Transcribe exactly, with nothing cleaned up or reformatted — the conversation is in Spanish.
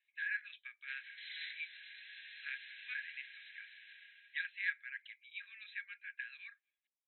a los papás y no actuar en estos casos, ya sea para que mi hijo no sea maltratador